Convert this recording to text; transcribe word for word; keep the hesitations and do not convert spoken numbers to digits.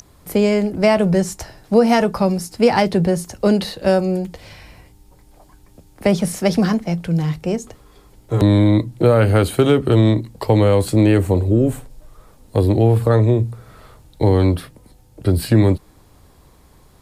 Erzählen, wer du bist, woher du kommst, wie alt du bist und ähm, welches, welchem Handwerk du nachgehst. Ähm, ja, ich heiße Philipp, ähm, komme aus der Nähe von Hof, aus dem Oberfranken und bin siebenundzwanzig.